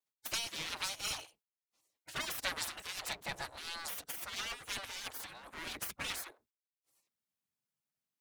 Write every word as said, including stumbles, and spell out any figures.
V U V E. Vista is an adjective that means sign in action or expression.